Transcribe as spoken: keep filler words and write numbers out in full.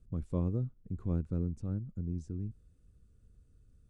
My father? Inquired Valentine uneasily.